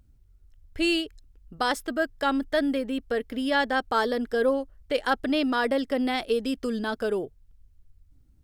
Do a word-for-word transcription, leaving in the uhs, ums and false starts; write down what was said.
फ्ही वास्तवक कम्म धंदे दी प्रक्रिया दा पालन करो ते अपने माडल कन्नै एह्‌दी तुलना करो।